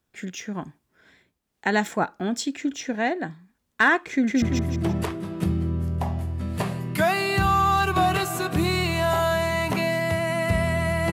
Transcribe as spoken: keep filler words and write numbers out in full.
culture à la fois anticulturelle, aculturelle.